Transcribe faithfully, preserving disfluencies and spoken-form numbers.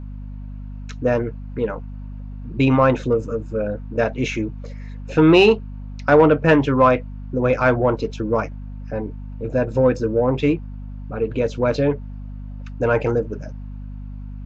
then, you know, be mindful of, of uh, that issue. For me, I want a pen to write the way I want it to write, and if that voids the warranty, but it gets wetter, then I can live with that.